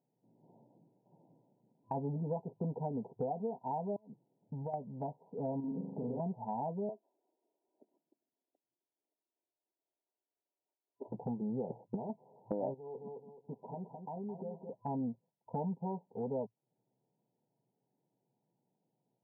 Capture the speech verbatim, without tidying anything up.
Also wie gesagt, ich bin kein Experte, aber was ähm, ich gelernt habe, kombiniert, ne? Also du kannst einiges an Kompost oder